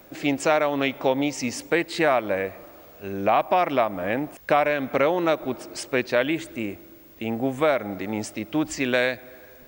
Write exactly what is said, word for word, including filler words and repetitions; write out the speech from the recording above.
înființarea unei comisii speciale la Parlament, care împreună cu specialiștii din guvern, din instituțiile